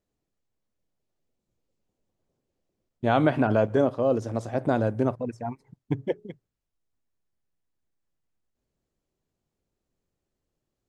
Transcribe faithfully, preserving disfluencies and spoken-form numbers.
يا عم احنا على قدنا خالص، احنا صحتنا على قدنا خالص يا عم.